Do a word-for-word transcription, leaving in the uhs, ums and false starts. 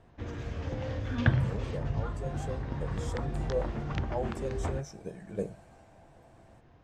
头眼凹肩鲹为鲹科凹肩鲹属的鱼类。